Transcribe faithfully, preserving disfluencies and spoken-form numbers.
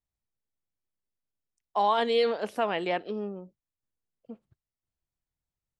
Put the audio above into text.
อ๋ออันนี้สมัยเรียนอืม